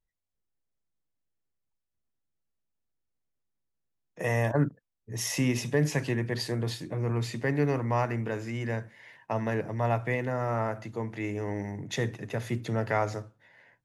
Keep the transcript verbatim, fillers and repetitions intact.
Eh, an- sì, si pensa che le persone, lo, sti- allora, lo stipendio normale in Brasile a, mal- a malapena ti compri un, cioè ti, ti affitti una casa.